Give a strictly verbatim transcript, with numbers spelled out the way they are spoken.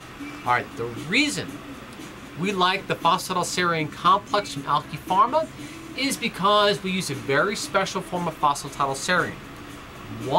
All right, the reason we like the phosphatidylserine complex from Alke Pharma is because we use a very special form of phosphatidylserine.